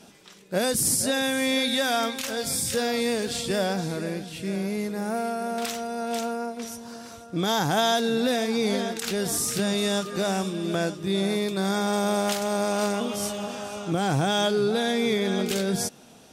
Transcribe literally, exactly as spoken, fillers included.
السويقام السي الشهر كيناس محلين السيقام مديناس محلين